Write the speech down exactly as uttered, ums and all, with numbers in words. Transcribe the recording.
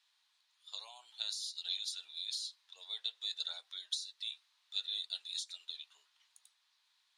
Huron has rail service provided by the Rapid City, Perry and Eastern Railroad.